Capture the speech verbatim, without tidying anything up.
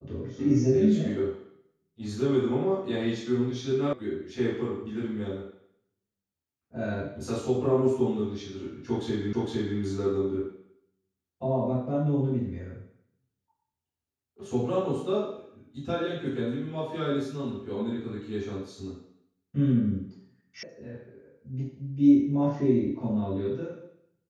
Doğrusu izledin mi? H B O. İzlemedim ama yani H B O'nun dışında ne yapıyor? Şey yaparım, bilirim yani. Ee, Mesela Sopranos da onların dışıdır. Çok sevdiğim, çok sevdiğim dizilerden biri. aa bak ben de onu bilmiyorum. Sopranos da İtalyan kökenli bir mafya ailesini anlatıyor. Amerika'daki yaşantısını. Hmm. Ee, bir, bir mafyayı konu alıyordu.